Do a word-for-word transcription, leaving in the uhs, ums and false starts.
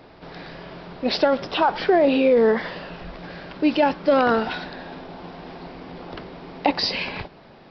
I'm gonna start with the top tray here. We got the X